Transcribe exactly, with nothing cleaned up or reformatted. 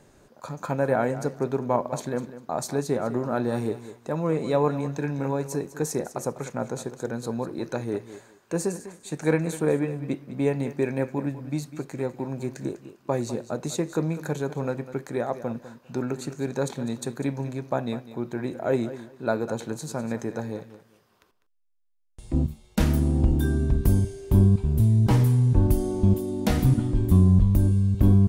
खा खाणाऱ्या अळींचा प्रादुर्भाव असल्या असल्याचे आढळून आले आहे। त्यामुळे यावर नियंत्रण मिळवायचे कसे असा प्रश्न आता शेतकऱ्यांसमोर येत आहे। तसेच शेतकऱ्यांनी सोयाबीन बि बियाणे पेरण्यापूर्वी बीज प्रक्रिया करून घेतली पाहिजे। अतिशय कमी खर्चात होणारी प्रक्रिया आपण दुर्लक्षित करीत असल्याने चक्री, भुंगी, पाने, कुरतडी अळी लागत असल्याचे सांगण्यात येत आहे।